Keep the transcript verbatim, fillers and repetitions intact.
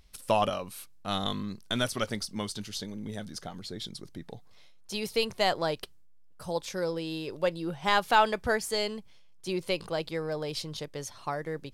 thought of. Um, and that's what I think's most interesting when we have these conversations with people. Do you think that, like, culturally, when you have found a person, do you think, like, your relationship is harder be-